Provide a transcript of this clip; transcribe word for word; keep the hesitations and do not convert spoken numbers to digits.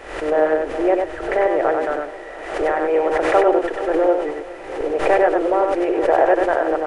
زيادة سكاني أيضا يعني وتطور التكنولوجيا. يعني كان بالماضي إذا أردنا أن